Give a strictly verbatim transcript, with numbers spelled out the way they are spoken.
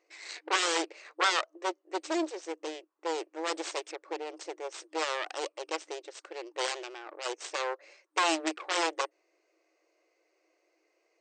Right. Well, the the changes that they, the, the legislature put into this bill, I, I guess they just couldn't ban them outright, so they required that